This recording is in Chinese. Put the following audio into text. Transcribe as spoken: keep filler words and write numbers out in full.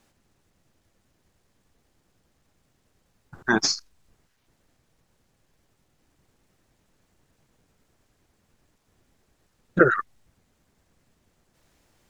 嗯，是